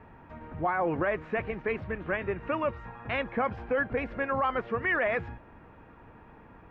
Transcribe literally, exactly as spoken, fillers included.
While Reds second baseman Brandon Phillips and Cubs third baseman Aramis Ramirez